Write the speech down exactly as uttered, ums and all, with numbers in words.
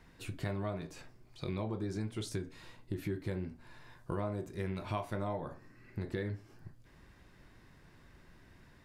you can run it. So nobody is interested if you can run it in half an hour, okay?